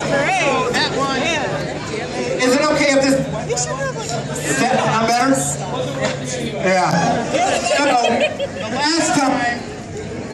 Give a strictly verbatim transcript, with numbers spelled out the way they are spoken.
Great. So that one. Yeah. Is it okay if this? Is that not better? Yeah. So the last time.